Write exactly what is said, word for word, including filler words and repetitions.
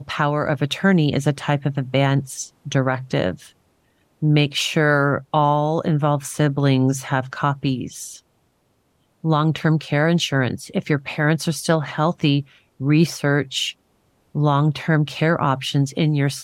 power of attorney is a type of advance directive. Make sure all involved siblings have copies. Long-term care insurance. If your parents are still healthy, research long-term care options in your